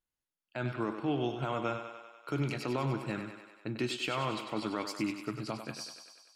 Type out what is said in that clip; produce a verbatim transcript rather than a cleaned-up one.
Emperor Paul, however, couldn't get along with him and discharged Prozorovsky from his office.